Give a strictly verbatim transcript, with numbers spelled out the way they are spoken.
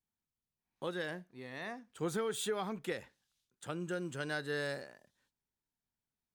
어제 예. 조세호 씨와 함께 전전전야제